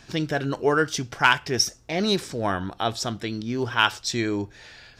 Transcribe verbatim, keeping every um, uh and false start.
I think that in order to practice any form of something, you have to